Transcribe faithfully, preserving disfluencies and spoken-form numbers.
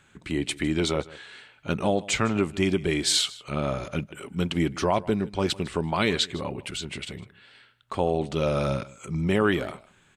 P H P. There's a an alternative database uh, a, meant to be a drop-in replacement for MySQL, which was interesting, called uh, Maria.